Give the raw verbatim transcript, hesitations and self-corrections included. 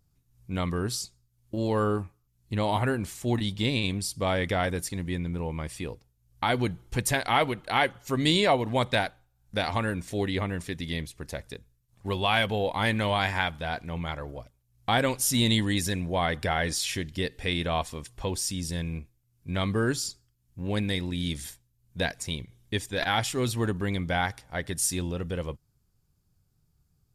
numbers or, you know, one hundred forty games by a guy that's going to be in the middle of my field. I would pretend, I would, I, for me, I would want that, that one hundred forty, one hundred fifty games protected. Reliable. I know I have that no matter what. I don't see any reason why guys should get paid off of postseason numbers when they leave that team. If the Astros were to bring him back, I could see a little bit of a